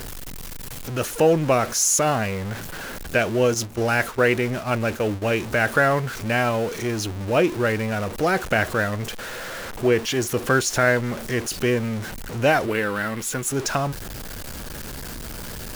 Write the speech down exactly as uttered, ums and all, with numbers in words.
the phone box sign that was black writing on like a white background now is white writing on a black background, which is the first time it's been that way around since the Tom